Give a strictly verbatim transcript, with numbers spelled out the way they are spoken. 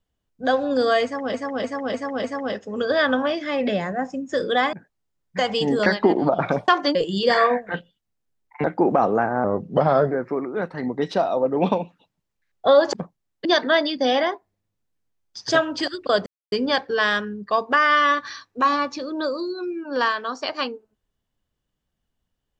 đông người, xong rồi xong rồi xong rồi xong rồi xong rồi phụ nữ là nó mới hay đẻ ra sinh sự đấy. Tại vì thường Các là đàn cụ ông bảo trong tính để ý đâu. các, các cụ bảo là ba người phụ nữ là thành một cái chợ mà đúng không? Ừ, chữ Nhật nó là như thế đấy. Trong chữ của tiếng Nhật là có ba ba chữ nữ là nó sẽ thành